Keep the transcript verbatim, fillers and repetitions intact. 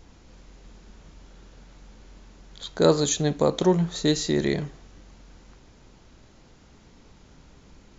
сказочный патруль все серии